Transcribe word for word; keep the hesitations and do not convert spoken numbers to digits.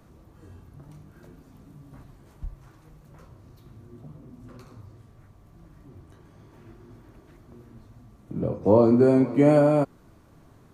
لقد كان